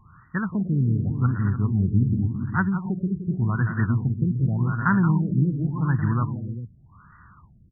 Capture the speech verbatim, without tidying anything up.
Es la fuente de inmigración en el gobierno de Biblia ha dicho que los titulares de visas temporales a menudo no buscan ayuda